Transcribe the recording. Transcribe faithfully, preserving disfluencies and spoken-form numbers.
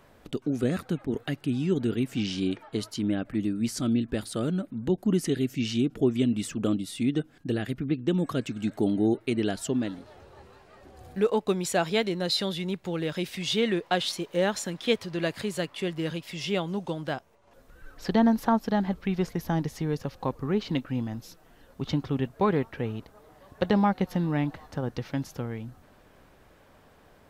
Ouverte pour accueillir des réfugiés. Estimés à plus de huit cent mille personnes, beaucoup de ces réfugiés proviennent du Soudan du Sud, de la République démocratique du Congo et de la Somalie. Le Haut Commissariat des Nations Unies pour les réfugiés, le H C R, s'inquiète de la crise actuelle des réfugiés en Ouganda. Sudan and South Sudan had previously signed a series of cooperation agreements, which included border trade, but the markets in rank tell a different story.